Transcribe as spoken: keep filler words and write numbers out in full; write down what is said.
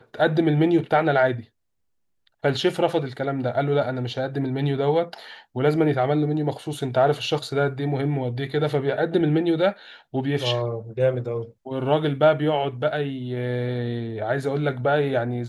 تقدم المنيو بتاعنا العادي. فالشيف رفض الكلام ده، قال له لا انا مش هقدم المنيو دوت، ولازم يتعمل له منيو مخصوص. انت عارف الشخص ده قد ايه مهم وقد ايه كده، فبيقدم المنيو ده وبيفشل. اه جامد اوي. والراجل بقى بيقعد بقى ي... عايز اقول لك بقى يعني